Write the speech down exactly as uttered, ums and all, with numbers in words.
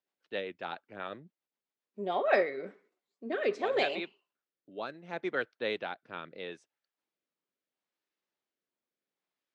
birthday dot com. No. No, tell one me. Happy, one happy birthday dot com is